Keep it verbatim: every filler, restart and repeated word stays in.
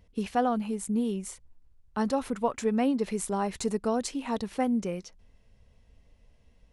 he fell on his knees, and offered what remained of his life to the God he had offended.